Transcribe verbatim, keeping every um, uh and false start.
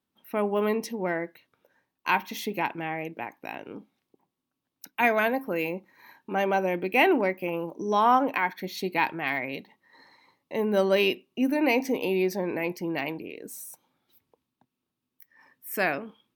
for a woman to work after she got married back then. Ironically, my mother began working long after she got married, in the late either nineteen eighties or nineteen nineties. So,